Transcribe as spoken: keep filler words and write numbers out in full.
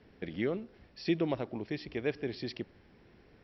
ενεργείων. Σύντομα θα ακολουθήσει και δεύτερη σύσκεψη